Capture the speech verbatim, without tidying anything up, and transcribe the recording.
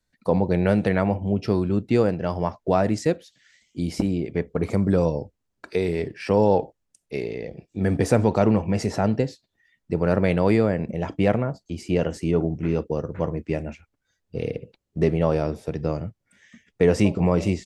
como que no entrenamos mucho glúteo, entrenamos más cuádriceps. Y sí, ve- por ejemplo, eh, yo eh, me empecé a enfocar unos meses antes de ponerme de novio en, en las piernas y sí he recibido cumplido por, por mis piernas ya. Eh, de mi novia sobre todo, ¿no? Pero sí, como Ok. decís,